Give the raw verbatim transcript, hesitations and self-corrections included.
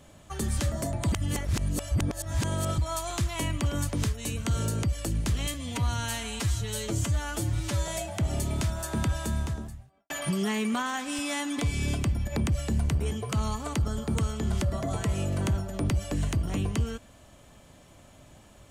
Ngày mai em đi biển có bâng khuâng gọi thầm ngày mưa.